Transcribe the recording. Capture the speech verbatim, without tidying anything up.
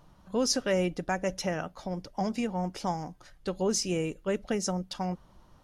Roseraie de Bagatelle compte environ plants de rosiers représentant